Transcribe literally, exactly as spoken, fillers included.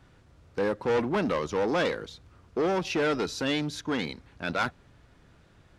They are called windows or layers. All share the same screen and act